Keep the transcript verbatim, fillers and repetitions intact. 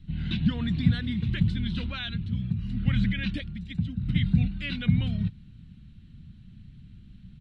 The only thing I need fixing is your attitude. What is it gonna take to get you people in the mood?